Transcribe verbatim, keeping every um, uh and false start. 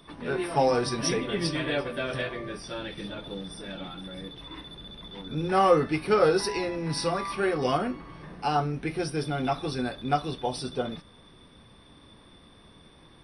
that follows in sequence. You can even do that without having the Sonic and Knuckles add-on, right? No, because in Sonic three alone, um, because there's no Knuckles in it, Knuckles bosses don't